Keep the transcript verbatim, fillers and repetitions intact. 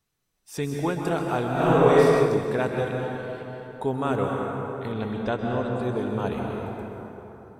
Se encuentra al noroeste del cráter Komarov, en la mitad norte del mare.